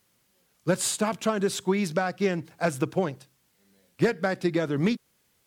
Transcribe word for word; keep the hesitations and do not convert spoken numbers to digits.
Let's stop trying to squeeze back in as the point. Get back together. Meet